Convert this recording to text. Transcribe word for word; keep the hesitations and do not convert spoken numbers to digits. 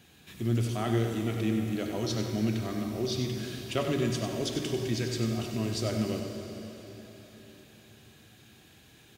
Immer eine Frage, je nachdem, wie der Haushalt momentan aussieht. Ich habe mir den zwar ausgedruckt, die sechshundertachtundneunzig Seiten, aber